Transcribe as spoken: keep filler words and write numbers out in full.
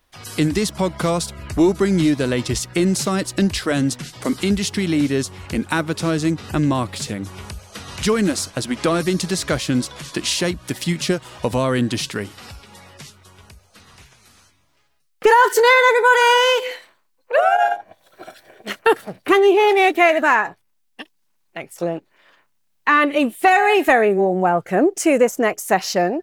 In this podcast, we'll bring you the latest insights and trends from industry leaders in advertising and marketing. Join us as we dive into discussions that shape the future of our industry. Good afternoon, everybody! Can you hear me okay at the back? Excellent. And a very, very warm welcome to this next session